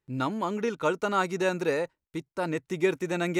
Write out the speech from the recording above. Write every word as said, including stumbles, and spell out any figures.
ನಮ್ ಅಂಗ್ಡಿಲ್ ಕಳ್ತನ ಆಗಿದೆ ಅಂದ್ರೆ ಪಿತ್ತ ನೆತ್ತಿಗೇರ್ತಿದೆ ನಂಗೆ.